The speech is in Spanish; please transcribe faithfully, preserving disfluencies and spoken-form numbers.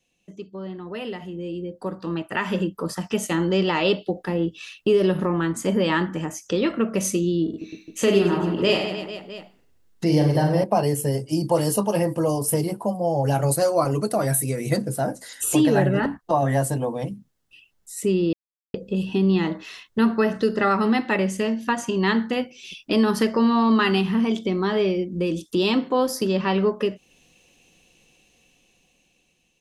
tipo de novelas y de, y de cortometrajes y cosas que sean de la época y, y de los romances de antes. Así que yo creo que sí sería una buena idea. Sí, a mí también me parece. Y por eso, por ejemplo, series como La Rosa de Guadalupe todavía sigue vigente, ¿sabes? Sí, Porque la gente ¿verdad? todavía se lo ve. Sí, es genial. No, pues tu trabajo me parece fascinante. Eh, no sé cómo manejas el tema de- del tiempo, si es algo que